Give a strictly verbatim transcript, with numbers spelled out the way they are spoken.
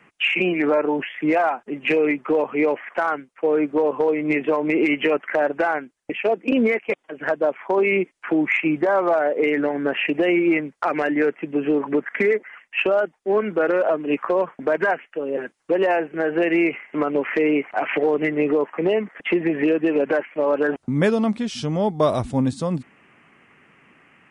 چین و روسیه جایگاه یافتن، پایگاه‌های نظامی ایجاد کردن، شاید این یکی از هدف‌های پوشیده و اعلام نشده این عملیات بزرگ بود که شاید اون برای امریکا به دست آید. ولی از نظر منافع افغانی نگاه کنیم چیزی زیادی به دست نآورد. میدونم که شما با افغانستان